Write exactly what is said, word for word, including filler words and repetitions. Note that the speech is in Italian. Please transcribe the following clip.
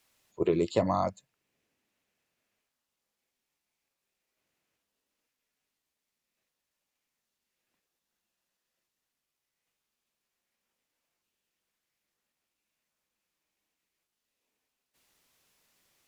pure le chiamate.